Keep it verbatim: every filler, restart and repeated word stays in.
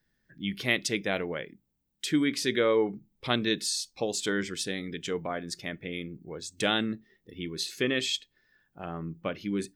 You can't take that away. Two weeks ago, pundits, pollsters were saying that Joe Biden's campaign was done, that he was finished, um, but he was